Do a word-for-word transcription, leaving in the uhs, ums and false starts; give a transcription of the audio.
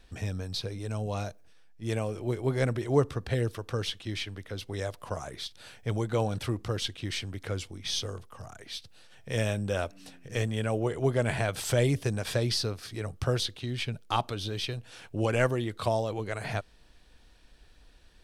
him and say, you know what? You know, we, we're going to be, we're prepared for persecution because we have Christ, and we're going through persecution because we serve Christ. And, uh, and, you know, we're, we're going to have faith in the face of, you know, persecution, opposition, whatever you call it. We're going to have